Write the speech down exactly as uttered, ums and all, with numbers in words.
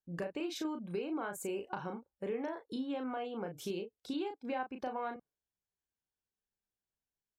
गतेषु द्वे मासे अहं ऋण ई एम् ऐ मध्ये कियत् व्यापितवान्?